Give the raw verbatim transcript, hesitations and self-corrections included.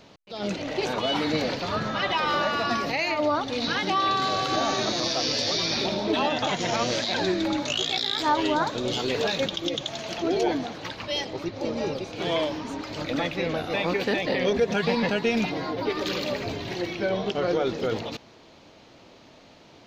Thank you, thank you, thank you. Okay, thirteen, thirteen. twelve, twelve.